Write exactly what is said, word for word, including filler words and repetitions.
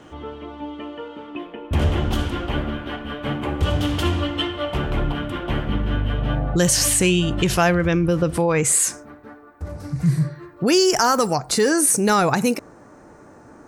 Let's see if I remember the voice. We are the Watchers. No, I think